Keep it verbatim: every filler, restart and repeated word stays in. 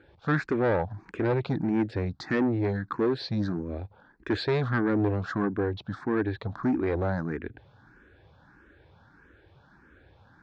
First of all, Connecticut needs a ten-year closed-season law to save her remnant of shorebirds before it is completely annihilated.